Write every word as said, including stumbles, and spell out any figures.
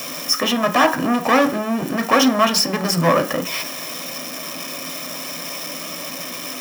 скажімо так, не кожен може собі дозволити.